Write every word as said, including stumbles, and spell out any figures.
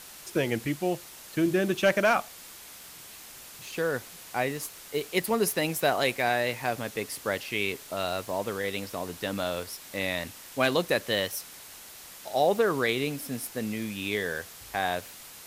thing, and people tuned in to check it out. Sure. I just, it, it's one of those things that, like, I have my big spreadsheet of all the ratings and all the demos, and when I looked at this, all their ratings since the new year have